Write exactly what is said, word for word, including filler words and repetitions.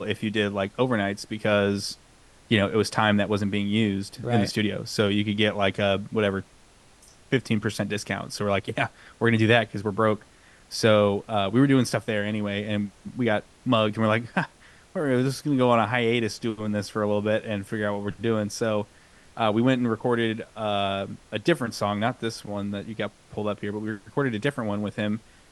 if you did like overnights because, you know, it was time that wasn't being used right. in the studio. So you could get like a whatever fifteen percent discount. So we're like, yeah, we're going to do that because we're broke. So uh, we were doing stuff there anyway, and we got mugged, and we're like, ha, we're just going to go on a hiatus doing this for a little bit and figure out what we're doing. So uh, we went and recorded uh, a different song, not this one that you got pulled up here, but we recorded a different one with him